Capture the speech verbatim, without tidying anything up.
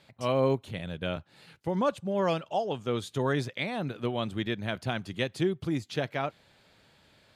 Oh, Canada. For much more on all of those stories and the ones we didn't have time to get to, please check out